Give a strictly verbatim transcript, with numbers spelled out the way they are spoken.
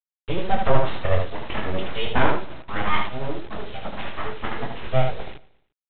Dieser Botstöße kann mit Rebern, Monaten und ihre Bestandteile zuwenden.